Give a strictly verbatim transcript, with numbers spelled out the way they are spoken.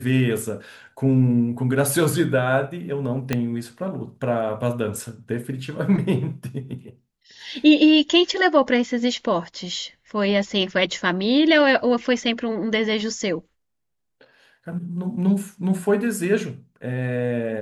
leveza, com, com graciosidade, eu não tenho isso para luta, para dança, definitivamente. E, e quem te levou para esses esportes? Foi assim, foi de família ou, é- ou foi sempre um, um desejo seu? Cara, Não, não, não foi desejo.